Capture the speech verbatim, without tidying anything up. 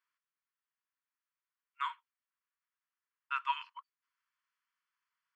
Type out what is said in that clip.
¿no? A todos.